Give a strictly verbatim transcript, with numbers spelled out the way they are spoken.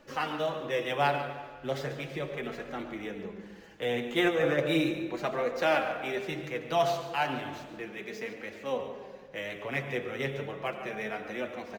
dejando de llevar los servicios que nos están pidiendo. Eh, quiero desde aquí pues, aprovechar y decir que dos años desde que se empezó eh, con este proyecto por parte del anterior concejal